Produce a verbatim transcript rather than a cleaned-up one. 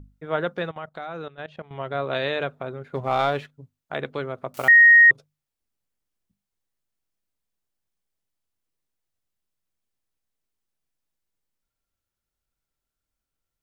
E vale a pena uma casa, né? Chama uma galera, faz um churrasco, aí depois vai pra praia.